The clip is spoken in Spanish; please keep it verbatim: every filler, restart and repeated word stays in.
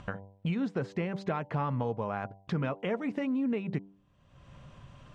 Use the Stamps dot com mobile app to mail everything you need to